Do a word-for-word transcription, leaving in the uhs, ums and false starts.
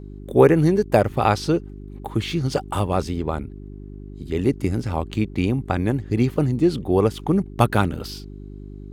کورٮ۪ن ہٕنٛدِ طرفہٕ آسہٕ خوشی ہٕنٛزٕ آوازٕ یوان ییٚلہ تہنٛز ہاکی ٹیم پننین حریفن ہٕنٛدس گولس کُن پکان ٲس۔